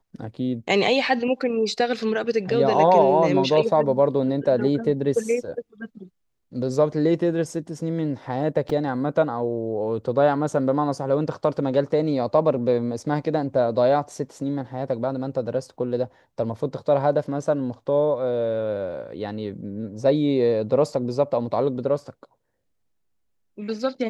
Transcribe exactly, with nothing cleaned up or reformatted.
اكيد. يعني اي حد ممكن يشتغل في مراقبة هي الجودة، اه اه لكن مش الموضوع اي صعب حد برضو ان انت لو ليه كان في كلية تدرس. طب بس. بالظبط، ليه تدرس ست سنين من حياتك يعني عامة، او تضيع مثلا بمعنى صح لو انت اخترت مجال تاني يعتبر باسمها كده انت ضيعت ست سنين من حياتك بعد ما انت درست كل ده. انت المفروض تختار هدف مثلا مختار يعني زي دراستك بالظبط او متعلق بدراستك. بالظبط.